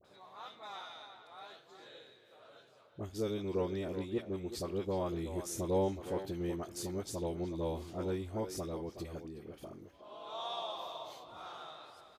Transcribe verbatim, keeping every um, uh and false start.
محضر نورانی علی بن مصرب علیه السلام، فاطمه معصومه سلام الله علیها صلواتی هدیه بفرمایید.